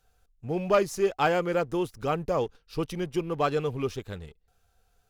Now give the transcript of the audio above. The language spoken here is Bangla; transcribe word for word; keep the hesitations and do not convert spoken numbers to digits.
মুম্বই সে আয়া মেরা দোস্ত গানটাও সচিনের জন্য বাজানো হল সেখানে